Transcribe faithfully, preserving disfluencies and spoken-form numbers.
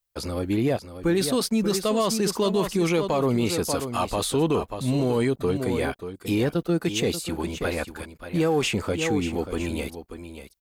белья. Пылесос не доставался из кладовки уже пару месяцев, а посуду мою только я. И это только часть его непорядка. Я очень хочу его поменять.